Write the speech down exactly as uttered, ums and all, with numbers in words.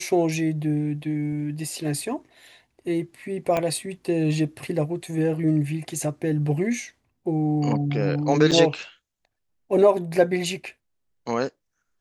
changer de, de destination. Et puis par la suite, euh, j'ai pris la route vers une ville qui s'appelle Bruges, au Ok. En nord, Belgique. au nord de la Belgique. Ouais.